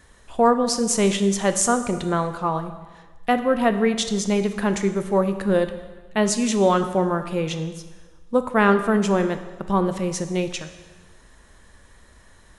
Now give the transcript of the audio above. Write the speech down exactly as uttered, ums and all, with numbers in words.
Horrible sensations had sunk into melancholy. Edward had reached his native country before he could, as usual on former occasions, look round for enjoyment upon the face of nature.